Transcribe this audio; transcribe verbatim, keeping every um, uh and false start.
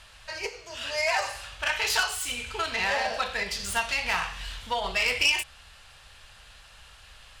Para fechar o ciclo, né? É. É importante desapegar. Bom, daí tem